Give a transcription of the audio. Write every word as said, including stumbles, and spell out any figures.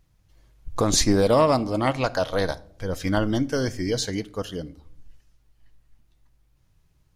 Consideró abandonar la carrera, pero finalmente decidió seguir corriendo.